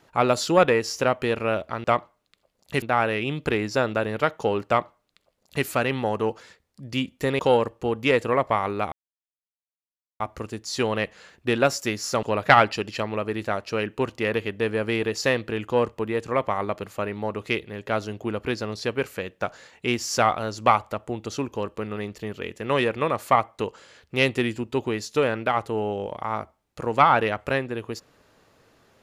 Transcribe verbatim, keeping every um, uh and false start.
alla sua destra per andare in presa, andare in raccolta e fare in modo di tenere il corpo dietro la palla a protezione della stessa. Un po' la calcio, diciamo la verità, cioè il portiere che deve avere sempre il corpo dietro la palla per fare in modo che nel caso in cui la presa non sia perfetta essa eh, sbatta appunto sul corpo e non entri in rete. Neuer non ha fatto niente di tutto questo, è andato a provare a prendere questa